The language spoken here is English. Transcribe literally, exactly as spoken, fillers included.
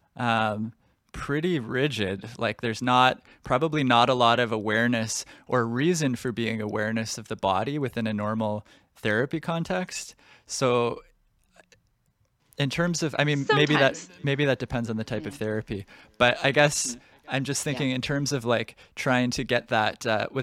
um, pretty rigid. Like there's not, probably not a lot of awareness or reason for being awareness of the body within a normal therapy context. So in terms of, I mean, Sometimes. maybe that, maybe that depends on the type yeah. of therapy, but I guess I'm just thinking yeah. in terms of like trying to get that, uh,